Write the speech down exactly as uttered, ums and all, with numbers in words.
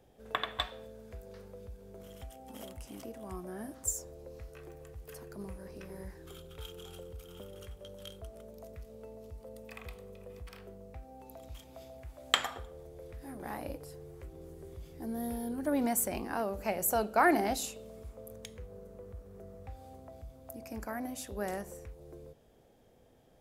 Little candied walnuts. Tuck them over here. All right. And then what are we missing? Oh, okay, so garnish. You can garnish with